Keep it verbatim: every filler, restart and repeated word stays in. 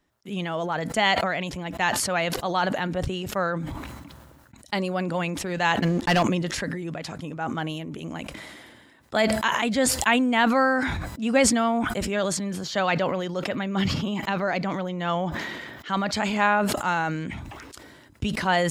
you know, a lot of debt or anything like that. So I have a lot of empathy for anyone going through that. And I don't mean to trigger you by talking about money and being like, but I just, I never, you guys know, if you're listening to the show, I don't really look at my money ever. I don't really know how much I have um, because